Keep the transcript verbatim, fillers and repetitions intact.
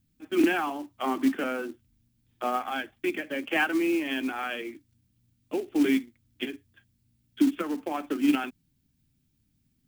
I do now uh, because uh, I speak at the academy, and I hopefully get to several parts of the United